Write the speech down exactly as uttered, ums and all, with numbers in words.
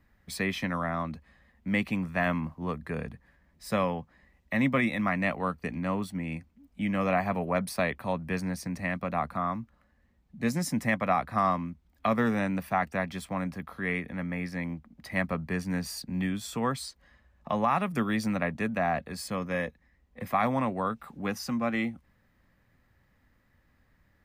conversation around making them look good. So anybody in my network that knows me, you know that I have a website called business in tampa dot com. business in tampa dot com, other than the fact that I just wanted to create an amazing Tampa business news source, a lot of the reason that I did that is so that if I want to work with somebody